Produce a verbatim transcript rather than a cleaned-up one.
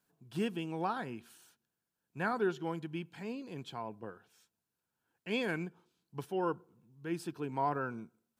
giving life. Now there's going to be pain in childbirth. And before basically modern